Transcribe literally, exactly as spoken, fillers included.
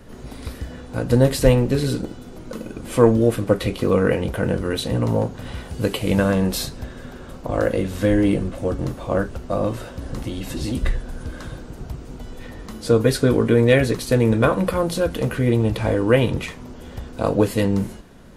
Uh, the next thing, this is for wolf in particular, any carnivorous animal, the canines are a very important part of the physique. So basically what we're doing there is extending the mountain concept and creating an entire range uh, within